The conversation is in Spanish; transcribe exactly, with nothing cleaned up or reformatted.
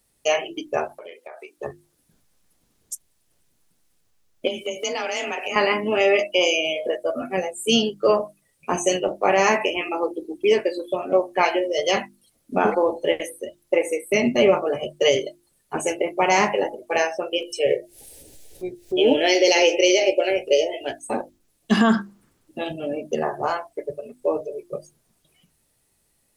seas invitado por el capitán. Este, esta es la hora de embarque a las nueve, eh, retornos a las cinco, hacen dos paradas, que es en Bajo Tu Cupido, que esos son los callos de allá, bajo trescientos sesenta y bajo las estrellas. Hacen tres paradas, que las tres paradas son bien chéveres. Uh-huh. Y uno es el de las estrellas, es con las estrellas de mar, ¿sabes? Ajá. No, no, y te las vas, que te ponen fotos y cosas.